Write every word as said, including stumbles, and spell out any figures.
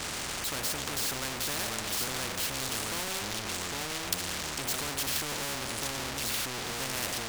So I simply select that, select change phone, phone, it's going to show all the phones that